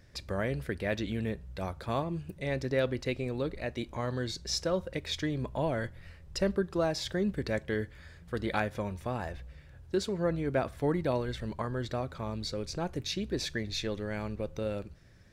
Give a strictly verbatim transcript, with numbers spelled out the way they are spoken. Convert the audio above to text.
It's Brian for Gadget Unit dot com, and today I'll be taking a look at the Armor's Stealth Extreme R tempered glass screen protector for the iPhone five. This will run you about forty dollars from Armors dot com, so it's not the cheapest screen shield around, but the